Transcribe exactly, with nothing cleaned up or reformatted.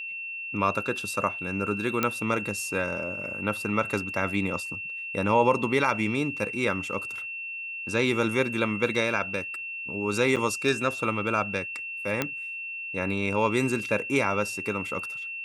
ما اعتقدش الصراحه، لان رودريجو نفس مركز آه، نفس المركز بتاع فيني اصلا. يعني هو برضو بيلعب يمين ترقيع مش اكتر، زي فالفيردي لما بيرجع يلعب باك، وزي فاسكيز نفسه لما بيلعب باك، فاهم؟ يعني هو بينزل ترقيعه بس كده مش اكتر.